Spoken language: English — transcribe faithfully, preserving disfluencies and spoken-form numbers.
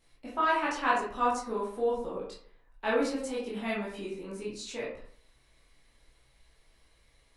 If I had had a particle of forethought, I would have taken home a few things each trip.